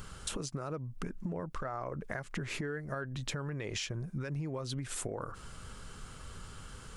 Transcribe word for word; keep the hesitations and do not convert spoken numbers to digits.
was not a bit more proud after hearing our determination than he was before.